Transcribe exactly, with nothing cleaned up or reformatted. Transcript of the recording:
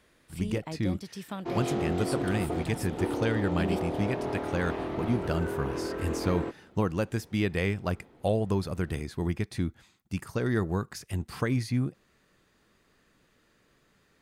we get to, once again, lift up your name. We get to declare your mighty deeds. We get to declare what you've done for us. And so, Lord, let this be a day like all those other days where we get to declare your works and praise you